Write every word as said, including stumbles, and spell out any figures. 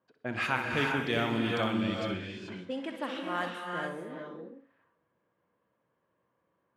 and hack people down when you don't need to. I think it's a hard sell.